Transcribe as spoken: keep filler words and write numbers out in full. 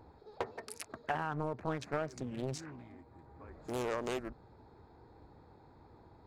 Ah, more points for us to use. Yeah, I needed.